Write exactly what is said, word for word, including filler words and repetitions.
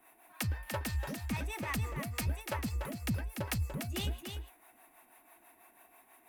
Ajay बाबू, Ajay बाबू, जी जी